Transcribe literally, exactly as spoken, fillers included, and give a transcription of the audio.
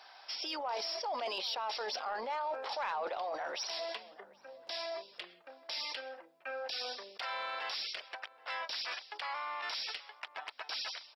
See why so many shoppers are now proud owners.